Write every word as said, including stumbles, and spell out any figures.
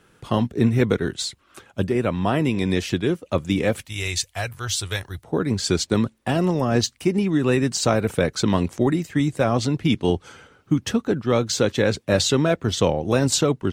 pump inhibitors, a data mining initiative of the F D A's Adverse Event Reporting System analyzed kidney-related side effects among forty-three thousand people who took a drug such as esomeprazole, lansoprazole,